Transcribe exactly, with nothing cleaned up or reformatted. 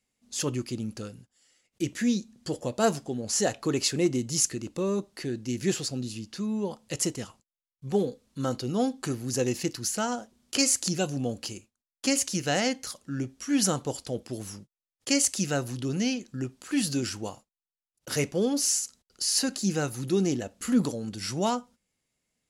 sur Duke Ellington. Et puis, pourquoi pas, vous commencez à collectionner des disques d'époque, des vieux soixante-dix-huit tours, et cetera. Bon, maintenant que vous avez fait tout ça, qu'est-ce qui va vous manquer ? Qu'est-ce qui va être le plus important pour vous ? Qu'est-ce qui va vous donner le plus de joie ? Réponse, ce qui va vous donner la plus grande joie,